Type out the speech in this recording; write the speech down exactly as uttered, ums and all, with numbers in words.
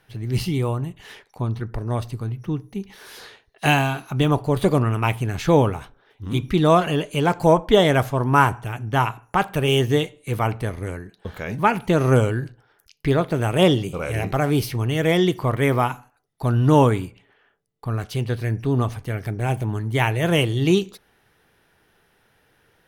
divisione contro il pronostico di tutti, eh, abbiamo corso con una macchina sola. Mm. Il pilota, e la coppia era formata da Patrese e Walter Röll. Okay. Walter Röll, pilota da rally, rally, era bravissimo nei rally, correva con noi con la centotrentuno, faceva il campionato mondiale rally.